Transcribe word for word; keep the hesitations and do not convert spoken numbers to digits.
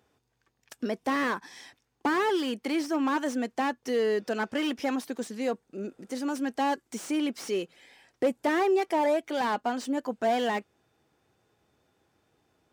Μετά, πάλι τρεις εβδομάδες μετά τον Απρίλιο, πια είμαστε το είκοσι δύο, τρεις εβδομάδες μετά τη σύλληψη, πετάει μια καρέκλα πάνω σε μια κοπέλα